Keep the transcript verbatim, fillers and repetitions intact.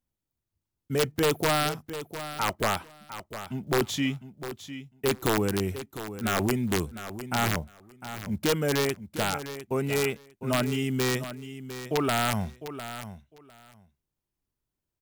mepekwa akwa mkpochi ekowere na windo ahụ, nke mere ka onye nọ n'ime ụlọ ahụ